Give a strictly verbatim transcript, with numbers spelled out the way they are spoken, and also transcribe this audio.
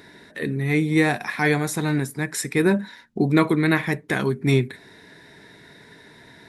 ان هي حاجة مثلا سناكس كده، وبناكل منها حتة او اتنين.